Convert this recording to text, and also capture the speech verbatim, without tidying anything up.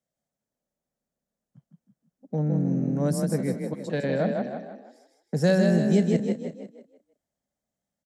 Un, no es ese que escuché, ¿verdad? Ese es de diez, diez, diez.